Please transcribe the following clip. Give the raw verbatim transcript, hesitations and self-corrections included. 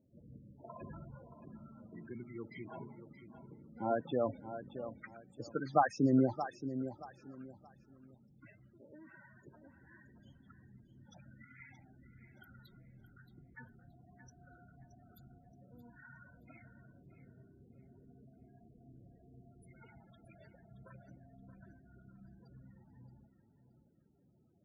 You're gonna be okay. Alright, Joe. Alright, Joe. Let's put this vaccine in you. Vaccine in you. Vaccine in you.